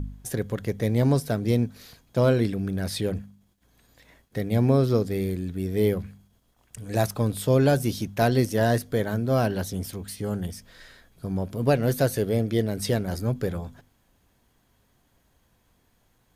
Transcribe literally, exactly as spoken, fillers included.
porque teníamos también toda la iluminación, teníamos lo del video, las consolas digitales ya esperando a las instrucciones, como, bueno, estas se ven bien ancianas, ¿no? Pero